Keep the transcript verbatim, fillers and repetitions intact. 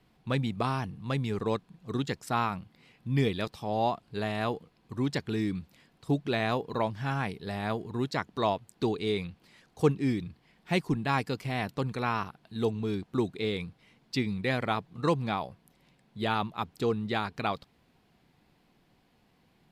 ไม่มีบ้านไม่มีรถรู้จักสร้างเหนื่อยแล้วท้อแล้วรู้จักลืมทุกข์แล้วร้องไห้แล้วรู้จักปลอบตัวเองคนอื่นให้คุณได้ก็แค่ต้นกล้าลงมือปลูกเองจึงได้รับร่มเงายามอับจนอย่ากล่าวย